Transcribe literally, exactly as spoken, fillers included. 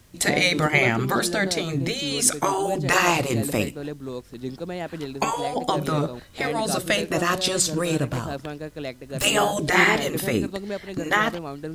to Abraham. Verse thirteen, these all died in faith. All of the heroes of faith that I just read about, they all died in faith. Not